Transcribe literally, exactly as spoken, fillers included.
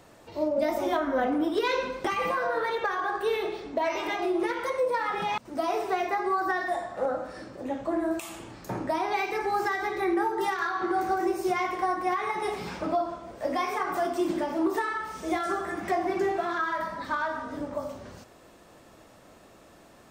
जैसे हम one million guys हम हमारे पापा के बर्थडे का डिनर करने जा रहे हैं। गाइस वैसे बहुत ज्यादा रखो ना गाइस वैसे बहुत ज्यादा ठंडा हो गया। आप लोग अपनी सेहत का ख्याल रखें। गाइस आपको एक चीज दिखाते हैं। मुसा जाओ कंधे में हाथ हाथ रुको।